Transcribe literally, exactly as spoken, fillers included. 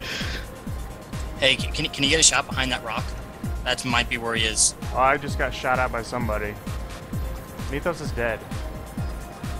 Hey, can, can, can you get a shot behind that rock? That might be where he is. Oh, I just got shot at by somebody. Mythos is dead.